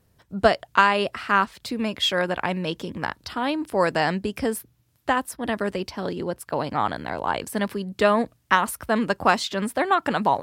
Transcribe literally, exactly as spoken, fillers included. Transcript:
But I have to make sure that I'm making that time for them because that's whenever they tell you what's going on in their lives. And if we don't ask them the questions, they're not going to